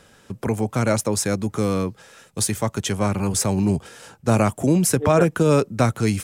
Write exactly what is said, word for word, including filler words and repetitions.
provocarea asta o să-i aducă, o să-i facă ceva rău sau nu. Dar acum se exact. pare că dacă îi